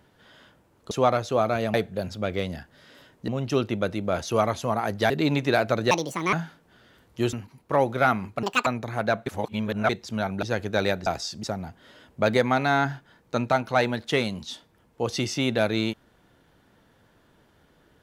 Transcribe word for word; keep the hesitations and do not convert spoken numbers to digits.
suara-suara yang gaib dan sebagainya. Muncul tiba-tiba suara-suara ajaib. Jadi ini tidak terjadi di sana. Justru program pendekatan terhadap covid sembilan belas bisa kita lihat di sana. Bagaimana tentang climate change, posisi dari